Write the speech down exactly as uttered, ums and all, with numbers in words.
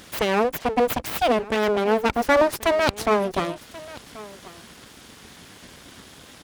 Sounds have been succeeded by a mirror that was almost a naturally gay.